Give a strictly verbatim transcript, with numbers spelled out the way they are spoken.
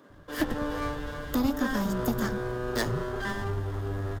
誰かが言ってた。